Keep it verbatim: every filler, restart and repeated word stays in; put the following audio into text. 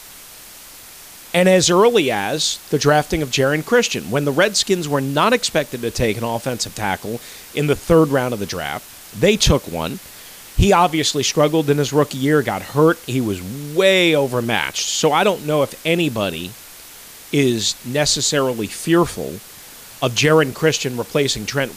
And as early as the drafting of Jaron Christian, when the Redskins were not expected to take an offensive tackle in the third round of the draft, they took one. He obviously struggled in his rookie year, got hurt. He was way overmatched. So I don't know if anybody is necessarily fearful of Jaron Christian replacing Trent